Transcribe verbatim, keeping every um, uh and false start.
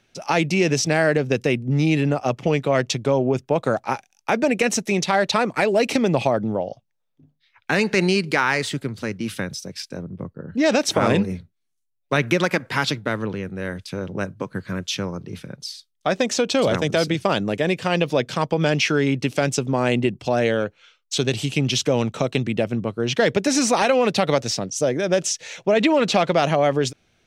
idea, this narrative that they need an, a point guard to go with Booker, I, I've been against it the entire time. I like him in the Harden role. I think they need guys who can play defense next to Devin Booker. Yeah, that's fine. Probably. Like, get like a Patrick Beverly in there to let Booker kind of chill on defense. I think so too. I think that would be fine. Like any kind of like complimentary defensive-minded player so that he can just go and cook and be Devin Booker is great. But this is, I don't want to talk about the Suns. Like that's what I do want to talk about, however, is